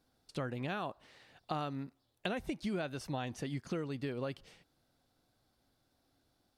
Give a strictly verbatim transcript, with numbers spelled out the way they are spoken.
starting out. Um, and I think you have this mindset. You clearly do. Like,